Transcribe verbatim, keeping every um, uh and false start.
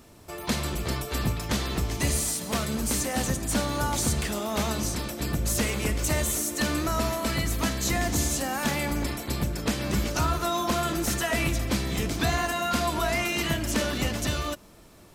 This one says it's a lost cause. Save your testimonies for church time. The other one state, you better wait until you do.